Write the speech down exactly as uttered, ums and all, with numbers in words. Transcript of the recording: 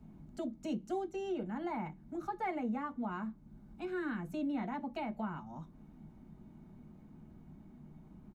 จุกจิกจู้จี้อยู่นั่นแหละมึงเข้าใจอะไรยากวะไอ้ห่าซีเนียร์ได้เพราะแก่กว่าเหรอ